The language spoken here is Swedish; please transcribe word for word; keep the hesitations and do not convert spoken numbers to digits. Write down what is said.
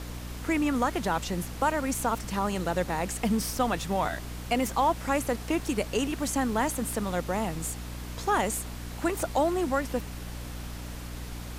premium luggage options, buttery soft Italian leather bags, and so much more. And is all priced at fifty to eighty percent less than similar brands. Plus, Quince only works with